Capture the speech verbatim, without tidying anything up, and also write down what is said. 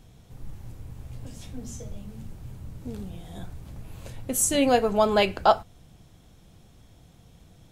It's from sitting. Yeah. It's sitting like with one leg up.